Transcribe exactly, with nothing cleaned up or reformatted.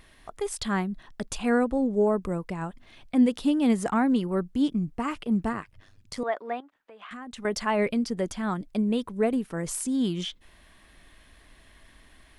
This time, a terrible war broke out, and the king and his army were beaten back and back, till at length they had to retire into the town and make ready for a siege.